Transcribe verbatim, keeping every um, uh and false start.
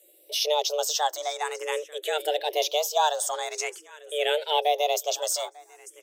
Çin'e açılması şartıyla ilan edilen iki haftalık ateşkes yarın sona erecek. İran A B D restleşmesi.